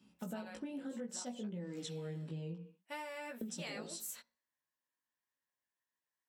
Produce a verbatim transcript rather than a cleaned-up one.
About three hundred secondaries were engaged. E, więc